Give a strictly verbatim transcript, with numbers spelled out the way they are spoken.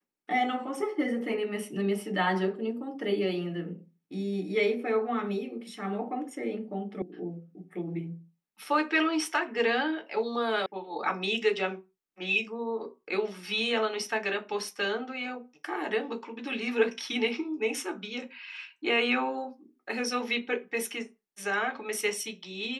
É, não, com certeza tem na minha ci na minha cidade, eu que não encontrei ainda. E e aí foi algum amigo que chamou? Como que você encontrou o o clube? Foi pelo Instagram, é uma o amiga de amigo, eu vi ela no Instagram postando e eu: "Caramba, Clube do Livro aqui, nem nem sabia". E aí eu resolvi pre pesquisar, comecei a seguir